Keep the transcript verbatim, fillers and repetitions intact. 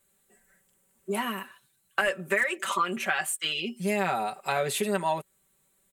Yeah. Uh, very contrasty. Yeah, I was treating them all